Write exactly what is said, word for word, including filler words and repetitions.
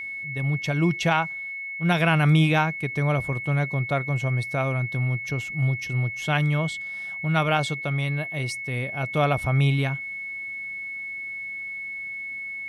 de mucha lucha, una gran amiga que tengo la fortuna de contar con su amistad durante muchos, muchos, muchos años. Un abrazo también este, a toda la familia.